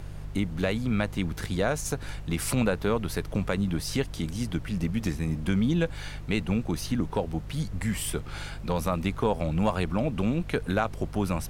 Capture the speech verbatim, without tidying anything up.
et Blai Mateou Trias, les fondateurs de cette compagnie de cirque qui existe depuis le début des années deux mille, mais donc aussi le Corbeau Pie Gus. Dans un décor en noir et blanc, donc, là propose un spectacle